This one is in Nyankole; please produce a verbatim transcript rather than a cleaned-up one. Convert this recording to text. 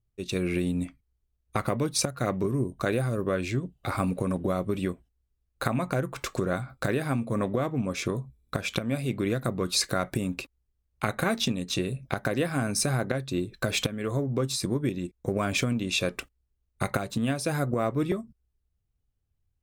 ekyerereine. Akabokisi aka buru kari aha rubaju aha mukono gwa buryo. Kamwe karikutukura kari aha mukono gwa bumosho kashutami ahaiguru y'akabokisi ka pink. Aka kinekye akari ahansi hagati kashutamireho obubokisi bubiri obwa nshondi ishatu. Aka kinyaasi aha gwa buryo